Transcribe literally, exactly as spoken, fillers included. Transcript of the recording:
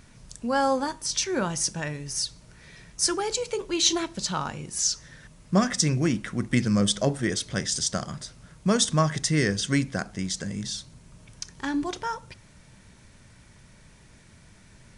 Well, that's true, I suppose. So where do you think we should advertise? Marketing Week would be the most obvious place to start. Most marketeers read that these days. And what about